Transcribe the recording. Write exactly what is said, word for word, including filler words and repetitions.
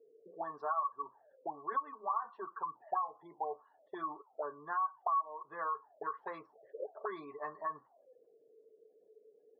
wins out, who, who really want to compel people to uh, not follow their their faith creed. And, and